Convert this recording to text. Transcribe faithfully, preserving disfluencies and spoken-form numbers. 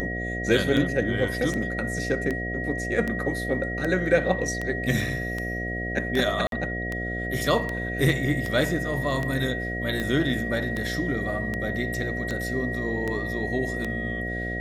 Selbst ja, wenn ne? die dich halt ja, überfressen, du kannst dich ja teleportieren, du kommst von allem wieder raus. Weg. Ja. Ich glaube, ich weiß jetzt auch, warum meine, meine Söhne, die sind beide in der Schule, waren bei denen Teleportation so, so hoch im